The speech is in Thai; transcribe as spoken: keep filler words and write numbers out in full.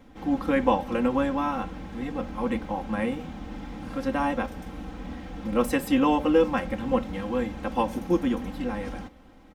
กูเคยบอกแล้วนะเว้ยว่าเฮ้ยแบบเอาเด็กออกไหมก็จะได้แบบเหมือนเราเซตซีโร่ก็เริ่มใหม่กันทั้งหมดอย่างเงี้ยเว้ยแต่พอกูพูดประโยคนี้ทีไรแบบ